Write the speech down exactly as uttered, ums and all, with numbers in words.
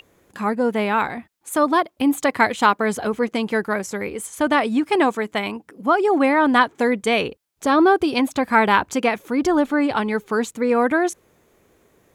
Cargo they are. So let Instacart shoppers overthink your groceries so that you can overthink what you'll wear on that third date. Download the Instacart app to get free delivery on your first three orders